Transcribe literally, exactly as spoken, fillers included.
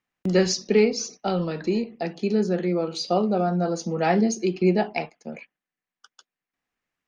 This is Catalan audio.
Després, al matí, Aquil·les arriba al sol davant de les muralles i crida Hèctor.